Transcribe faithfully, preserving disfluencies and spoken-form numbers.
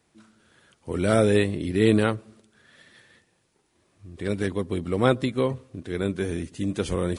Olade, Irena, integrantes del cuerpo diplomático, integrantes de distintas organizaciones